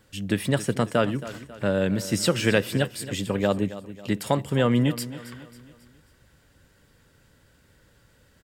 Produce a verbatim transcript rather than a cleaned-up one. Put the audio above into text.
de finir cette interview. Euh, mais c'est sûr que je vais la finir parce que j'ai dû regarder les trente premières minutes.